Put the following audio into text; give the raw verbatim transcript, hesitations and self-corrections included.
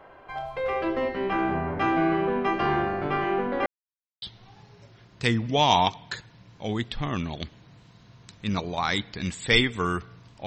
They walk, O Eternal, in the light and favor